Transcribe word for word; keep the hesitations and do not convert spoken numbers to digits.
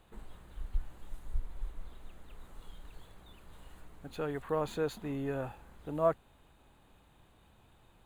That's how you process the uh, the knock.